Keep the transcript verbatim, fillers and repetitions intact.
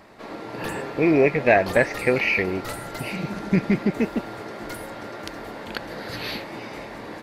Ooh, look at that. Best kill streak.